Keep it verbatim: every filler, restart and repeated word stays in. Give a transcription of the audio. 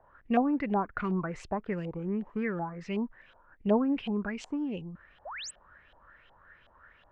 Knowing did not come by speculating, theorizing. Knowing came by seeing.